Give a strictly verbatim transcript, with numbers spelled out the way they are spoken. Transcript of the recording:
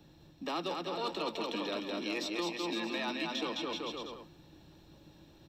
dado otra oportunidad y esto me han dicho.